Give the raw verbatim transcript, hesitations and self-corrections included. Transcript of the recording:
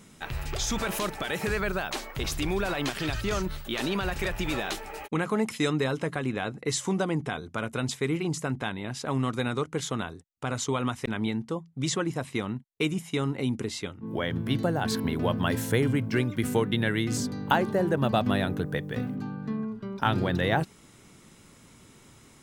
Superfort parece de verdad, estimula la imaginación y anima la creatividad. Una conexión de alta calidad es fundamental para transferir instantáneas a un ordenador personal, para su almacenamiento, visualización, edición e impresión. When people ask me what my favorite drink before dinner is, I tell them about my Uncle Pepe. And when they ask